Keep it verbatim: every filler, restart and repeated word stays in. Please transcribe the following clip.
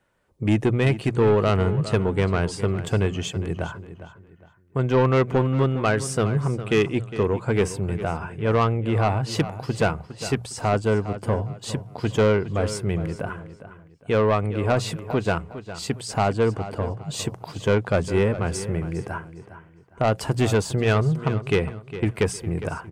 믿음의 기도라는 제목의 말씀 전해주십니다. 먼저 오늘 본문 말씀 함께 읽도록 하겠습니다. 열왕기하 십구 장 십사 절부터 십구 절 말씀입니다. 열왕기하 십구 장 십사 절부터 십구 절까지의 말씀입니다. 다 찾으셨으면 함께 읽겠습니다.